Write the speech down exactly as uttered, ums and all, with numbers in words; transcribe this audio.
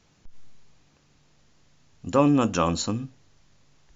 donna johnson